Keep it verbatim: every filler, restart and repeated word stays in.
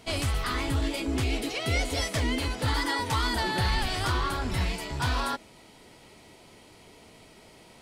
I only need a kiss and you're gonna wanna ride all night, all